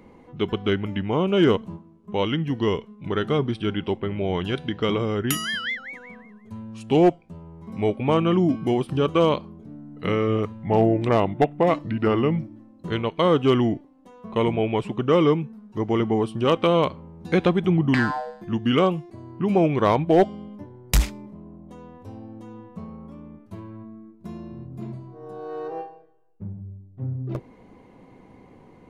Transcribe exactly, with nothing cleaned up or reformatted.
Dapat diamond di mana ya? Paling juga mereka habis jadi topeng monyet di kala hari. Stop! Mau kemana lu? Bawa senjata? Eh, mau ngerampok pak di dalam. Enak aja lu. Kalau mau masuk ke dalam, gak boleh bawa senjata. Eh tapi tunggu dulu. Lu bilang, lu mau ngerampok?